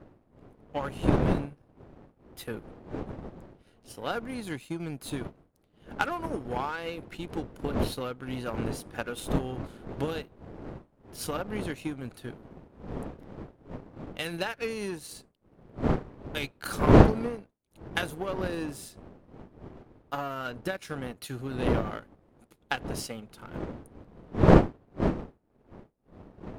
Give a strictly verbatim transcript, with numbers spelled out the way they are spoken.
are human too. Celebrities are human too. I don't know why people put celebrities on this pedestal, but celebrities are human too. And that is a compliment as well as a detriment to who they are at the same time.